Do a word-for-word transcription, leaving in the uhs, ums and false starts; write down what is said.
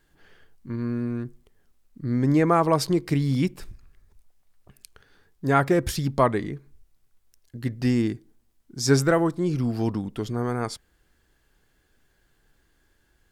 mě má vlastně krýt nějaké případy, kdy ze zdravotních důvodů, to znamená